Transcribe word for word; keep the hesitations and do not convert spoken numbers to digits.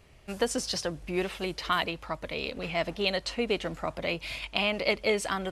This is just a beautifully tidy property. We have again a two bedroom property and it is under